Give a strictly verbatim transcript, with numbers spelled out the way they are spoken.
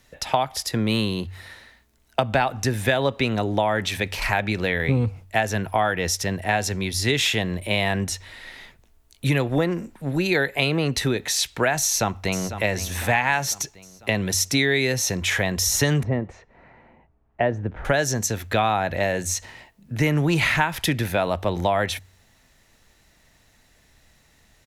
talked to me about developing a large vocabulary mm. as an artist and as a musician. And, you know, when we are aiming to express something, something as vast something, something. and mysterious and transcendent as the presence of God, as then we have to develop a large